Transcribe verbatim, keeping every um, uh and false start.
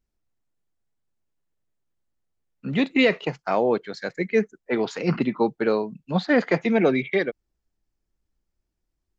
Yo diría que hasta ocho, o sea, sé que es egocéntrico, pero no sé, es que así me lo dijeron.